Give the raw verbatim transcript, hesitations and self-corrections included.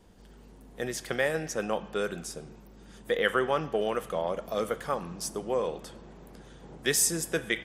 And his commands are not burdensome, for everyone born of God overcomes the world. This is the victory